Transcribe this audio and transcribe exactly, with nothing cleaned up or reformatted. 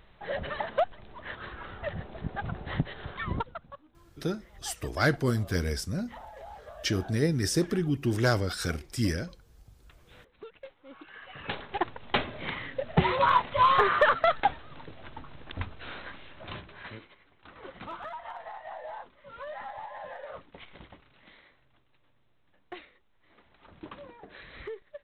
С това е по-интересна, че от нея не се приготовлява хартия,